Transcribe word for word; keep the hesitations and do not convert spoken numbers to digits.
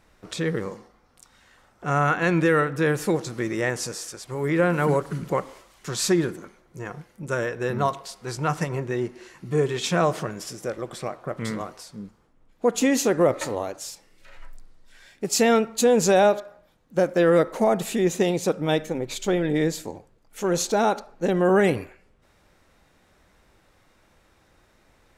material. Uh, and they're, they're thought to be the ancestors, but we don't know what, what preceded them. You know, they, they're mm. not, there's nothing in the birded shell, for instance, that looks like graptolites. Mm. Mm. What use are graptolites? It sound, turns out that there are quite a few things that make them extremely useful. For a start, they're marine.